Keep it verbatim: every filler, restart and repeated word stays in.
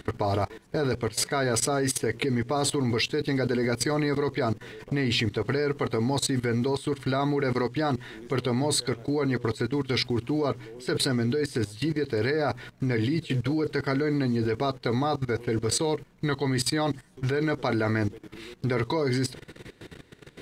përpara. Edhe për Sky asaj se kemi pasur mbështetje nga delegacioni evropian. Ne ishim të prerë për të mos i vendosur flamur evropian, për të mos kërkuar një procedurë të shkurtuar, sepse mendoj se zgjidhjet e reja në ligj duhet të kalojnë në një debat të madh dhe thelbësor në komision dhe në parlament. Ndërkohë ekziston